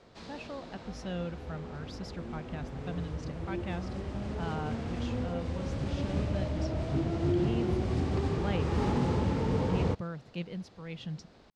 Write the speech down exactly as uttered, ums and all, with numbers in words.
special episode from our sister podcast, the Feminine Mistake Podcast, uh, which uh, was the show that gave life, gave birth, gave inspiration to